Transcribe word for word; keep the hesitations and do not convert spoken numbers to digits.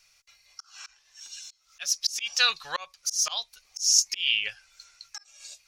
Esposito grew up Sault Ste.